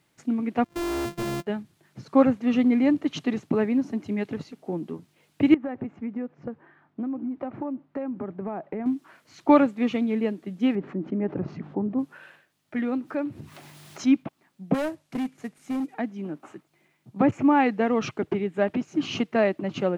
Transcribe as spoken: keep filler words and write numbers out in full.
с магнитофона. Скорость движения ленты четыре с половиной сантиметра в секунду. Перезапись ведется на магнитофон тембр два эм. Скорость движения ленты девять сантиметров в секунду. Пленка тип бэ тридцать семь одиннадцать. Восьмая дорожка перезаписи считает начало